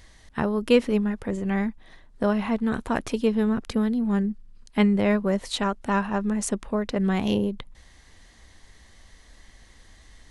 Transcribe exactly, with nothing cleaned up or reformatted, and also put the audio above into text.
I will give thee my prisoner, though I had not thought to give him up to any one, and therewith shalt thou have my support and my aid.